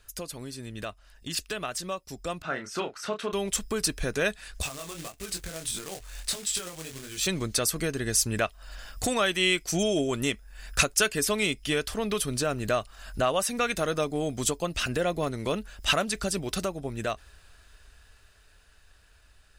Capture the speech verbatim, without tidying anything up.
스터 정희진입니다. 이십 대 마지막 국감 파행 속 서초동 촛불 집회 대 광화문 맞불 집회란 주제로 청취자 여러분이 보내주신 문자 소개해드리겠습니다. 콩 아이디 구오오오 님, 각자 개성이 있기에 토론도 존재합니다. 나와 생각이 다르다고 무조건 반대라고 하는 건 바람직하지 못하다고 봅니다.